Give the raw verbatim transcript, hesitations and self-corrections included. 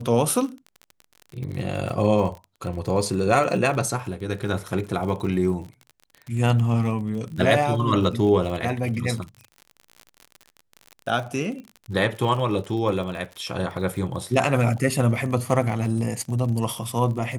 متواصل. اه آه، كان متواصل. لا- لعبة سهلة كده كده هتخليك تلعبها كل يوم. يا نهار ابيض، انت لا يا لعبت واحد عم. ولا اتنين ولا ما قلبك لعبتش اصلا؟ جامد. لعبت ايه؟ لعبت واحد ولا اتنين ولا ما لعبتش اي حاجة فيهم اصلا؟ لا انا ما لعبتهاش، انا بحب اتفرج على ال- اسمه ده الملخصات، بحب